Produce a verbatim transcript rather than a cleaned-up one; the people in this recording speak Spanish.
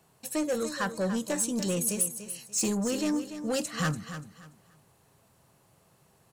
jefe de los jacobitas ingleses, Sir William Windham.